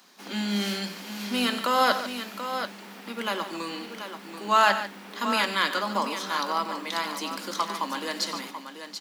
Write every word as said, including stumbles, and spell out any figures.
อืมไม่งั้นก็ไม่งั้นก็ไม่เป็นไรหรอกมึงกูว่าถ้าไม่งั้นน่ะก็ต้องบอกลูกค้าว่ามันไม่ได้จริงๆคือเขาขอมาเลื่อนใช่ไหม